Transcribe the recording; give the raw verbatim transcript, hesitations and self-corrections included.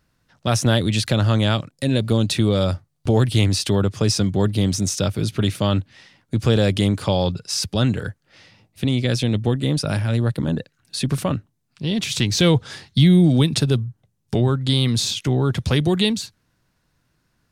Last night, we just kind of hung out. Ended up going to a board game store to play some board games and stuff. It was pretty fun. We played a game called Splendor. If any of you guys are into board games, I highly recommend it. Super fun. Interesting. So you went to the board game store to play board games?